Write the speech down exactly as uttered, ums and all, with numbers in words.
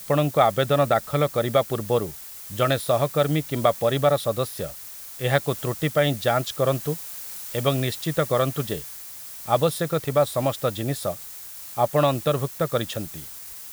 ଆପଣଙ୍କ ଆବେଦନ ଦାଖଲ କରିବା ପୂର୍ବରୁ ଜଣେ ସହକର୍ମୀ କିମ୍ବା ପରିବାର ସଦସ୍ୟ ଏହାକୁ ତ୍ରୁଟି ପାଇଁ ଯାଞ୍ଚ କରନ୍ତୁ ଏବଂ ନିଶ୍ଚିତ କରନ୍ତୁ ଯେ ଆବଶ୍ୟକ ଥିବା ସମସ୍ତ ଜିନିଷ ଆପଣ ଅନ୍ତର୍ଭୁକ୍ତ କରିଛନ୍ତି ।